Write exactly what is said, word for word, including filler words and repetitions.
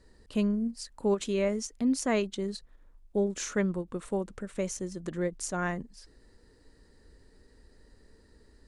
Kings, courtiers, and sages all trembled before the professors of the dread science.